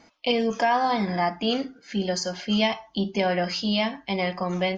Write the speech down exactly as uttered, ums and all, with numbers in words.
Educado en latín, filosofía y teología en el convento